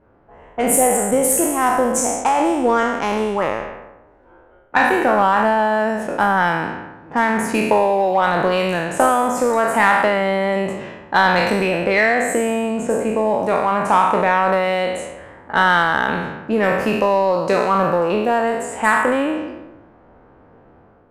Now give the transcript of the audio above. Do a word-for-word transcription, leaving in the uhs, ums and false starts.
and says this can happen to anyone, anywhere. I think a lot of um, times people will want to blame themselves for what's happened. Um, it can be embarrassing, so people don't want to talk about it. Um, you know, people don't want to believe that it's happening.